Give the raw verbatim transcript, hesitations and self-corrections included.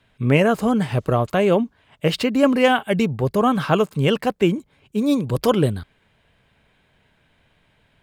ᱢᱮᱨᱟᱛᱷᱚᱱ ᱦᱮᱯᱨᱟᱣ ᱛᱟᱭᱚᱢ ᱥᱴᱮᱰᱤᱭᱟᱢ ᱨᱮᱭᱟᱜ ᱟᱹᱰᱤ ᱵᱚᱛᱚᱨᱟᱱ ᱦᱟᱞᱚᱛ ᱧᱮᱞ ᱠᱟᱛᱮᱧ ᱤᱧᱤᱧ ᱵᱚᱛᱚᱨ ᱞᱮᱱᱟ ᱾